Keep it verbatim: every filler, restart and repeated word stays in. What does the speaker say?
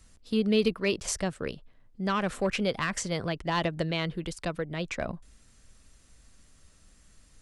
He had made a great discovery, not a fortunate accident like that of the man who discovered nitro.